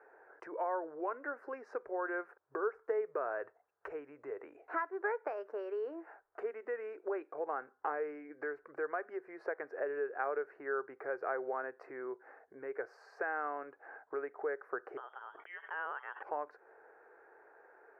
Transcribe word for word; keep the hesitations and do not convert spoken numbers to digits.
To our wonderfully supportive birthday bud, Katie Diddy. Happy birthday, Katie. Katie Diddy, wait, hold on. I there's there might be a few seconds edited out of here because I wanted to make a sound really quick for Katie Talks.